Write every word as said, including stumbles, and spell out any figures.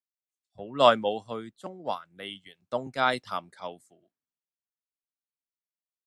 好耐無去中環利園東街探舅父